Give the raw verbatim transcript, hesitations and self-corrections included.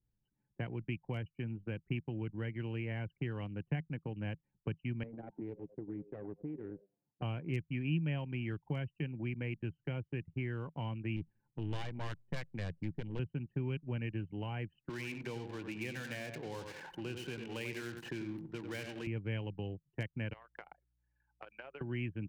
That would be questions that people would regularly ask here on the technical net, but you may not be able to reach our repeaters. Uh, if you email me your question, we may discuss it here on the LIMARC TechNet. You can listen to it when it is live streamed over the internet or listen later to the readily available TechNet archive. Another reason